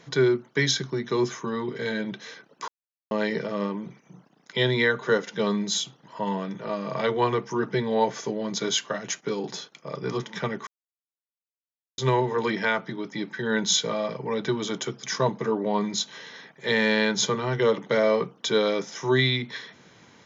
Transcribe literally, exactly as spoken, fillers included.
to basically go through and put my um, anti-aircraft guns on. Uh, I wound up ripping off the ones I scratch built. Uh, they looked kind of crazy. I wasn't overly happy with the appearance. Uh, what I did was I took the trumpeter ones, and so now I got about uh, three